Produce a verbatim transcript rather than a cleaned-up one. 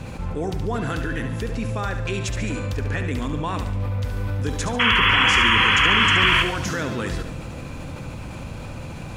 or one hundred fifty-five H P depending on the model. The towing capacity of the twenty twenty-four Trailblazer